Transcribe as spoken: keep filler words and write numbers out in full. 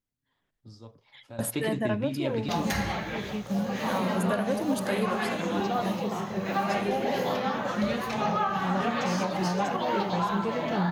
بالظبط. بس ففكره البي اي درجاته ابلكيشن. اه بس درجاته مش طيبة بصراحة. لا لا، في في في حاجات، في حاجات كويسة جدا